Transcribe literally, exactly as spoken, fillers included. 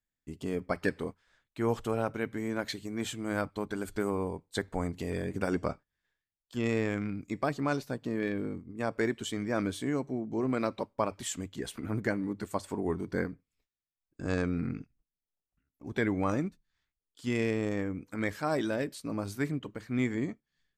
και πακέτο και όχι τώρα πρέπει να ξεκινήσουμε από το τελευταίο checkpoint και, και τα λοιπά. Και υπάρχει μάλιστα και μια περίπτωση ενδιάμεση όπου μπορούμε να το παρατήσουμε εκεί, ας πούμε, να μην κάνουμε ούτε fast forward ούτε, ε, ούτε rewind και με highlights να μας δείχνει το παιχνίδι